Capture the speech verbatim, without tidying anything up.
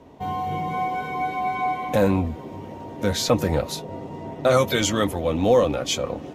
And there's something else. I hope there's room for one more on that shuttle.